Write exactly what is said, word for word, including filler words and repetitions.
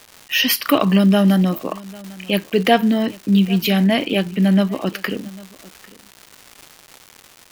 Wszystko oglądał na nowo, jakby dawno niewidziane, jakby na nowo odkrył.